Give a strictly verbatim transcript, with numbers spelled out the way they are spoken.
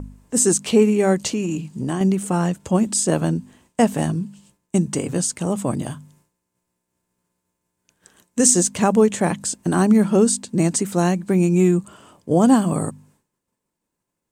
This is K D R T ninety-five point seven F M in Davis, California. This is Cowboy Tracks, and I'm your host, Nancy Flagg, bringing you one hour